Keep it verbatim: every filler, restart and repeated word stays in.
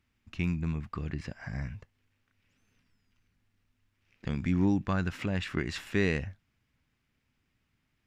The kingdom of God is at hand. Don't be ruled by the flesh, for it is fear.